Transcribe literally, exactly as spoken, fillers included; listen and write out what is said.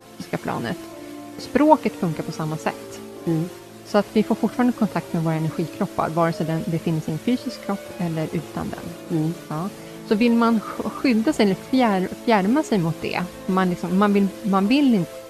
planet. Språket funkar på samma sätt. Mm. Så att vi får fortfarande kontakt med våra energikroppar, vare sig den befinner sig i en fysisk kropp eller utan den. Mm. Ja. Så vill man skydda sig eller fjär, fjärma sig mot det, man, liksom, man, vill, man vill inte